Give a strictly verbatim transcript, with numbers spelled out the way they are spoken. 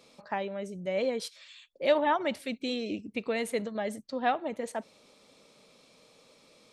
trocar aí umas ideias, eu realmente fui te te conhecendo mais e tu realmente essa